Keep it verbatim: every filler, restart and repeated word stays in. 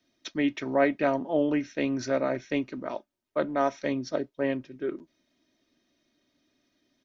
me to write down only things that I think about, but not things I plan to do.